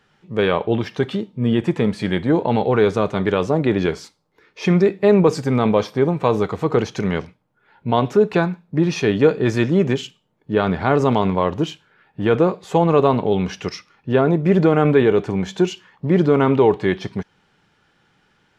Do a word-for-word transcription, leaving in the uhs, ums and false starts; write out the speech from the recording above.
veya oluştaki niyeti temsil ediyor ama oraya zaten birazdan geleceğiz. Şimdi en basitinden başlayalım, fazla kafa karıştırmayalım. Mantıken bir şey ya ezelidir, yani her zaman vardır, ya da sonradan olmuştur. Yani bir dönemde yaratılmıştır, bir dönemde ortaya çıkmış.